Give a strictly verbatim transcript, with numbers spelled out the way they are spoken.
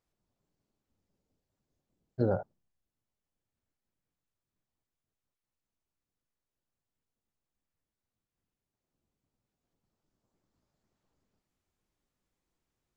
是的，